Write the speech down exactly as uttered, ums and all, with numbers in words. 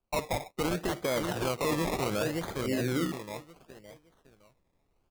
trinta e sete, alguma coisa assim, né? Coisa assim, né?